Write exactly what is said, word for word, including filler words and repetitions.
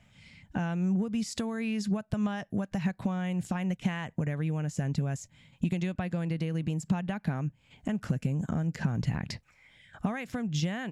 Um, Whoopee stories, what the mutt, what the heck wine, find the cat, whatever you want to send to us. You can do it by going to daily beans pod dot com and clicking on contact. All right, from Jen.